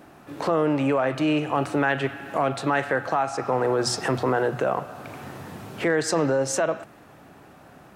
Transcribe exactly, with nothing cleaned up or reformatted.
Clone the U I D onto the Magic onto MyFair Classic only was implemented though. Here are some of the setup